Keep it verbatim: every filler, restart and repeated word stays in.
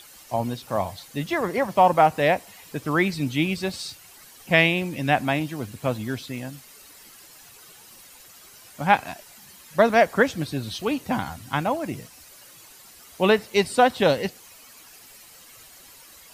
on this cross. Did you ever, you ever thought about that? That the reason Jesus came in that manger was because of your sin? Well, how, Brother Matt, Christmas is a sweet time. I know it is. Well, it's it's such a it's